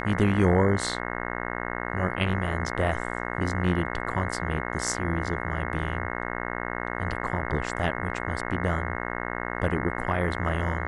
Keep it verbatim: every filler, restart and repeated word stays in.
Neither yours nor any man's death is needed to consummate the series of my being, and accomplish that which must be done, but it requires my own.